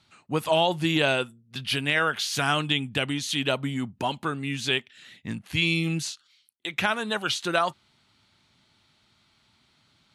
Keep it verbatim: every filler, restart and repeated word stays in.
with all the uh, the generic sounding W C W bumper music and themes, it kind of never stood out.